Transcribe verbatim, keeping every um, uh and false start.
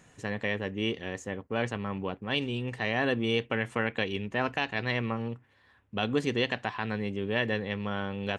Misalnya kayak tadi uh, server sama buat mining, saya lebih prefer ke Intel Kak karena emang bagus gitu ya ketahanannya juga dan emang nggak